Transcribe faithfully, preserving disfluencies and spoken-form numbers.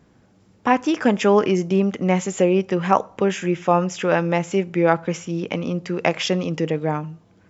Party control is deemed necessary to help push reforms through a massive bureaucracy and into action into the ground.